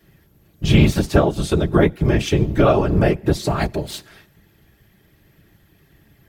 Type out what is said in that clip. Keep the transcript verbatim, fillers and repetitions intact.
Jesus tells us in the Great Commission, go and make disciples.